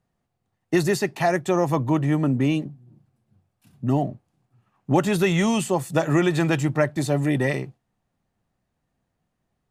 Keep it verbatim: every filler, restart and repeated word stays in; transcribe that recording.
Is this a character of a good human being? No. What is the use of that religion that you practice every day?